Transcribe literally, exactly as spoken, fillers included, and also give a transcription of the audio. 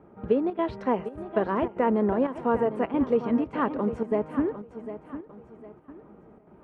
Weniger Stress. Bereit, deine Neujahrsvorsätze endlich in die Tat umzusetzen?